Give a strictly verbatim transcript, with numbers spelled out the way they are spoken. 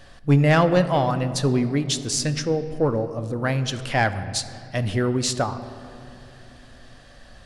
We now went on until we reached the central portal of the range of caverns, and here we stopped.